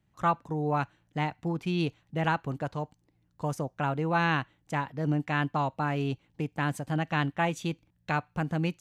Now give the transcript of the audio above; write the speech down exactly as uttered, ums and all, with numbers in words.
ครอบครัวและผู้ที่ได้รับผลกระทบโฆษกกล่าวด้วยว่าจะดำเนินการต่อไปติดตามสถานการณ์ใกล้ชิดกับพันธมิตร